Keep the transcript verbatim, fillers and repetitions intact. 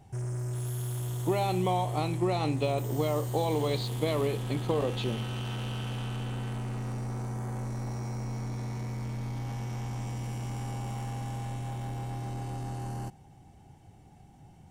Grandma and Granddad were always very encouraging.